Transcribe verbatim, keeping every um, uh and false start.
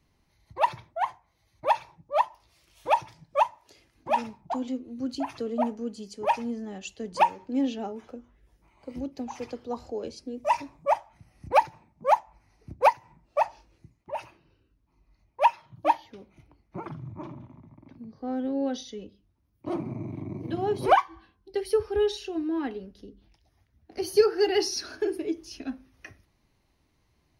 Блин, то ли будить, то ли не будить. Вот я не знаю, что делать. Мне жалко. Как будто там что-то плохое снится. Все. Хороший. Да, все, да все хорошо, маленький. Все хорошо, зайчок.